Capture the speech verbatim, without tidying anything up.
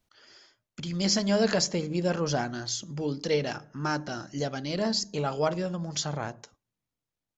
Primer senyor de Castellví de Rosanes, Voltrera, Mata, Llavaneres i la Guàrdia de Montserrat.